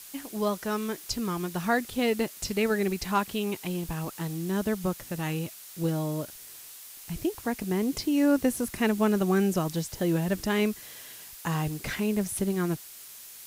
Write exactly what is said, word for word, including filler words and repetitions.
Welcome to Mom of the Hard Kid. Today we're going to be talking about another book that I will, I think, recommend to you. This is kind of one of the ones I'll just tell you ahead of time. I'm kind of sitting on the